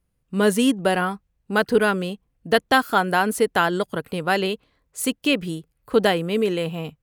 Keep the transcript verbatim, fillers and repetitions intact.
مزید برآں، متھرا میں دتا خاندان سے تعلق رکھنے والے سکے بھی کھدائی میں ملے ہیں۔